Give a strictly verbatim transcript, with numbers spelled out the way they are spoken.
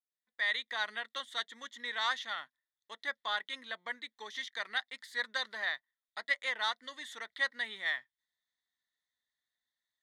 ਪੈਰੀ ਕਾਰਨਰ ਤੋਂ ਸੱਚਮੁੱਚ ਨਿਰਾਸ਼ ਹਾਂ। ਉੱਥੇ ਪਾਰਕਿੰਗ ਲੱਭਣ ਦੀ ਕੋਸ਼ਿਸ਼ ਕਰਨਾ ਇੱਕ ਸਿਰਦਰਦ ਹੈ, ਅਤੇ ਇਹ ਰਾਤ ਨੂੰ ਵੀ ਸੁਰੱਖਿਅਤ ਨਹੀਂ ਹੈ।